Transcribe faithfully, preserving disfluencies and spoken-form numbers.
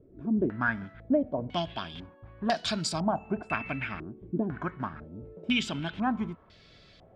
ทำได้ไหมในตอนต่อไปและท่านสามารถปรึกษาปัญหาด้านกฎหมายที่สำนักงานยุติ